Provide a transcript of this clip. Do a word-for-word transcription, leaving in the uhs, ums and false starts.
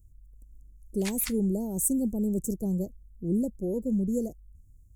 Class ரூம்ல அசிங்கம் பண்ணி வச்சிருக்காங்க. உள்ள போக முடியல.